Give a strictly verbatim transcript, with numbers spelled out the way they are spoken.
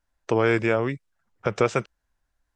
الطبيعية دي قوي. فانت مثلا